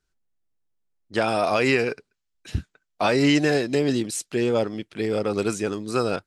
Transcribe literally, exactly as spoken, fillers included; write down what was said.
Ya ayı ayı yine ne bileyim spreyi var mipreyi var alırız yanımıza da.